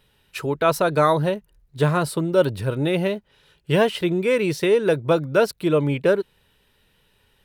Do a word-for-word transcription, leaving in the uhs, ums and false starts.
छोटा-सा गाँव है जहाँ सुंदर झरने हैं, यह श्रृंगेरी से लगभग दस किलोमीटर